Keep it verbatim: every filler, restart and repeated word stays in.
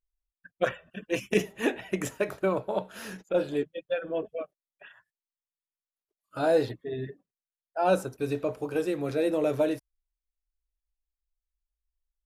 Ouais, exactement. Ça, je l'ai fait tellement de fois. Ouais, j'ai fait. Ah, ça te faisait pas progresser. Moi, j'allais dans la vallée